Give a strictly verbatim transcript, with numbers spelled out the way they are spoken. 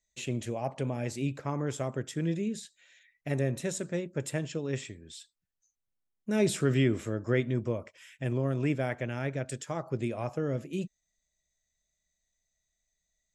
to optimize e-commerce opportunities and anticipate potential issues. Nice review for a great new book. And Lauren Levack and I got to talk with the author of e